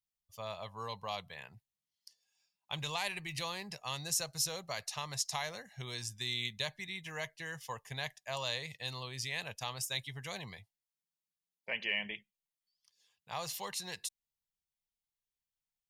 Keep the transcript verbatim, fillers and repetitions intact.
uh, of rural broadband. I'm delighted to be joined on this episode by Thomas Tyler, who is the Deputy Director for Connect L A in Louisiana. Thomas, thank you for joining me. Thank you, Andy. I was fortunate